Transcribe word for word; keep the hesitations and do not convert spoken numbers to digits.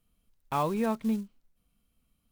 afjogning